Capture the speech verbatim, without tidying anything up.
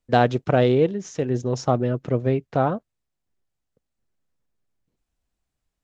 Verdade para eles, se eles não sabem aproveitar.